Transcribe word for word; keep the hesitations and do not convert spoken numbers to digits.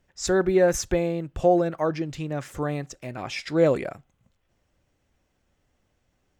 Serbia, Spain, Poland, Argentina, France, and Australia.